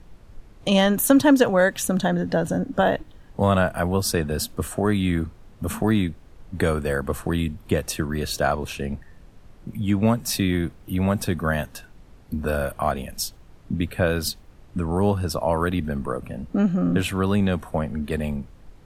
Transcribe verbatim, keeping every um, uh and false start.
And sometimes it works, sometimes it doesn't. But well, and I, I will say this, before you before you go there, before you get to reestablishing, you want to you want to grant the audience, because the rule has already been broken. Mm-hmm. There's really no point in getting